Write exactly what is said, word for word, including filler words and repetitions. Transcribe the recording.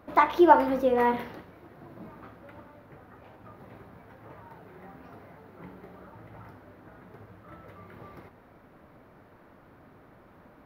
hasta aquí vamos a llegar.